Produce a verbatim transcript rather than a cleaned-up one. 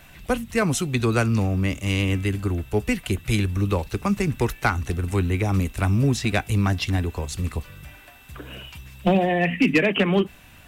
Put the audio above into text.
Partiamo subito dal nome eh, del gruppo. Perché Pale Blue Dot? Quanto è importante per voi il legame tra musica e immaginario cosmico? Eh, sì, direi che è molto